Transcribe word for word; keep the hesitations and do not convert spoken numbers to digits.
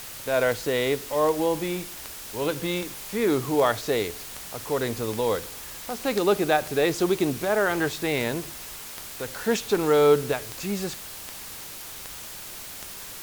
that are saved, or will be will it be few who are saved according to the Lord? Let's take a look at that today so we can better understand the Christian road that Jesus